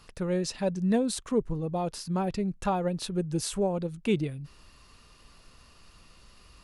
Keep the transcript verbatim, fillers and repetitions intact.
Victorious had no scruple about smiting tyrants with the sword of Gideon.